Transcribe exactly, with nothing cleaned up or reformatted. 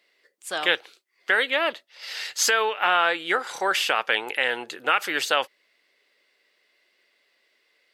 So good. Very good. So uh, you're horse shopping, and not for yourself.